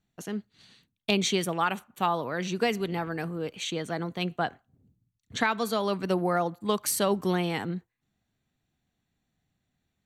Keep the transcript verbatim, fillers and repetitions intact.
awesome. And she has a lot of followers. You guys would never know who she is, I don't think, but travels all over the world, looks so glam.